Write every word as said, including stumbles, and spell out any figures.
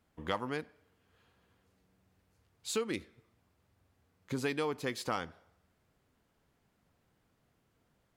government, sue me. Because they know it takes time.